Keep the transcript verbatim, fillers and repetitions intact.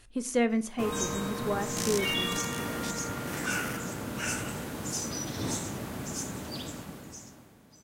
His servants hated and his wife feared him.